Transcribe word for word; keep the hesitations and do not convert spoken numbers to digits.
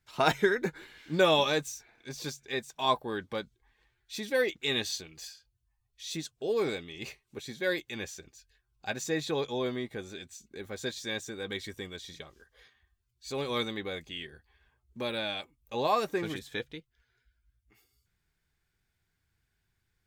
tired? No, it's it's just, it's awkward, but she's very innocent. She's older than me, but she's very innocent. I had to say she's older than me because it's if I said she's innocent, that makes you think that she's younger. She's only older than me by like a year. But uh, a lot of the things... So she's fifty?